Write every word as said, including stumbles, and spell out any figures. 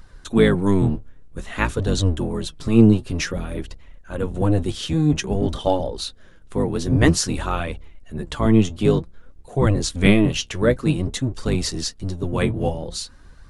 square room with half a dozen doors plainly contrived out of one of the huge old halls, for it was immensely high, and the tarnished gilt cornice vanished directly in two places into the white walls.